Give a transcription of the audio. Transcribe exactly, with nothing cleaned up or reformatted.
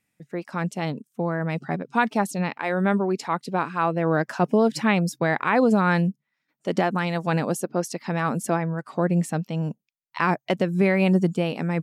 free content for my private podcast. And I, I remember we talked about how there were a couple of times where I was on the deadline of when it was supposed to come out. And so I'm recording something at, at the very end of the day and my